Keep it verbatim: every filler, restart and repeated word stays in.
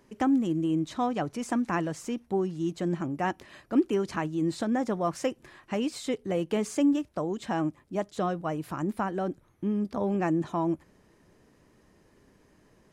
今年年初由資深大律師貝爾進行嘅。咁調查研訊呢就獲悉，喺雪梨嘅星益賭場一再違反法律，誤導銀行。